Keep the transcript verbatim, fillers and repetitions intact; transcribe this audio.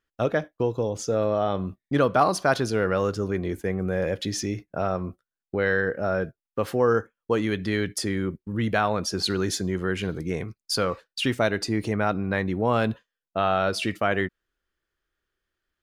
Okay, cool, cool. So, um, you know, balance patches are a relatively new thing in the F G C, um, where uh, before what you would do to rebalance is release a new version of the game. So Street Fighter two came out in ninety-one. Uh, Street Fighter